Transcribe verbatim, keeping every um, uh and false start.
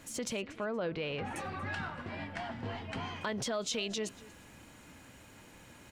to take furlough days until changes